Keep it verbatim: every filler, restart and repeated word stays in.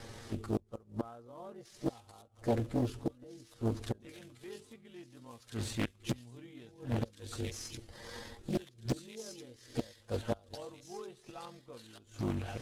के ऊपर बाज़ और इस्लाहात करके उसको नई सूरत, लेकिन बेसिकली डेमोक्रेसी जमहूरियत ये दुनिया में इसका और वो इस्लाम का भी उसूल है।